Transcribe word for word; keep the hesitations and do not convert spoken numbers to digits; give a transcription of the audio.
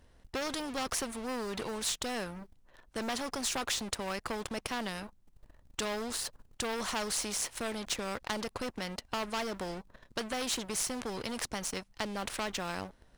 Building blocks of wood or stone, the metal construction toy called Meccano, dolls, doll houses, furniture, and equipment are viable, but they should be simple, inexpensive, and not fragile.